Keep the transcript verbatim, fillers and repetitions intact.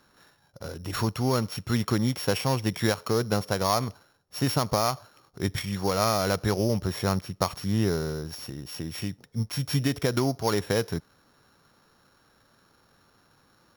euh, des photos un petit peu iconiques, ça change des Q R codes d'Instagram, c'est sympa. Et puis voilà, à l'apéro, on peut faire une petite partie, euh, c'est, c'est, c'est une petite idée de cadeau pour les fêtes.